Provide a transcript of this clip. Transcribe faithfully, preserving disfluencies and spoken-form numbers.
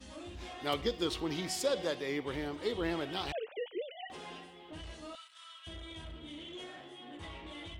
Now get this, when he said that to Abraham, Abraham had not had